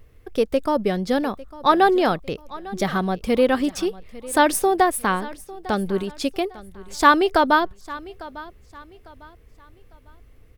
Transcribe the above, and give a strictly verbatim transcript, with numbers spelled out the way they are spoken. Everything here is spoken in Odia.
କେତେକ ବ୍ୟଞ୍ଜନ ଅନନ୍ୟ ଅଟେ, ଯାହା ମଧ୍ୟରେ ରହିଛି ସରସୋଁ ଦା ଶାଗ, ତନ୍ଦୁରୀ ଚିକେନ, ଶାମି କବାବ,